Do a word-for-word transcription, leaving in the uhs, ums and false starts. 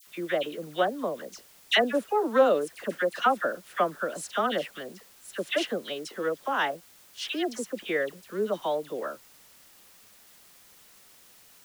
be ready in one moment. And before Rose could recover from her astonishment sufficiently to reply, she had disappeared through the hall door.